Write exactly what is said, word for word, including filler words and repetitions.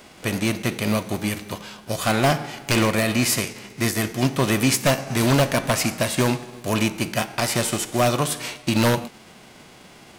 pendiente que no ha cubierto. Ojalá que lo realice desde el punto de vista de una capacitación política hacia sus cuadros y no